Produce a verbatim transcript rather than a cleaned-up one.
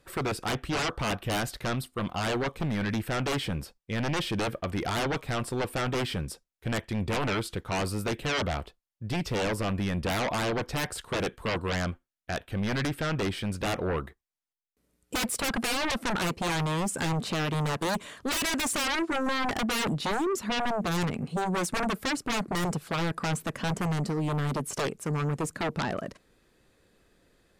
For this I P R podcast comes from Iowa Community Foundations, an initiative of the Iowa Council of Foundations, connecting donors to causes they care about. Details on the Endow Iowa Tax Credit Program at community foundations dot org. It's Talk of Iowa from I P R News. I'm Charity Nebbe. Later this hour, we'll learn about James Herman Browning. He was one of the first black men to fly across the continental United States, along with his co-pilot.